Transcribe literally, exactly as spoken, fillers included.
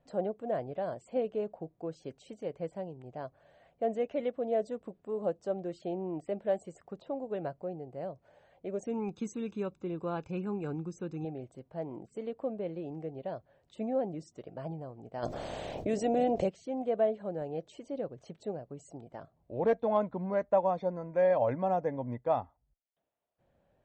전역뿐 아니라 세계 곳곳이 취재 대상입니다. 현재 캘리포니아주 북부 거점 도시인 샌프란시스코 총국을 맡고 있는데요. 이곳은 기술 기업들과 대형 연구소 등이 밀집한 실리콘밸리 인근이라 중요한 뉴스들이 많이 나옵니다. 요즘은 백신 개발 현황에 취재력을 집중하고 있습니다. 오랫동안 근무했다고 하셨는데 얼마나 된 겁니까?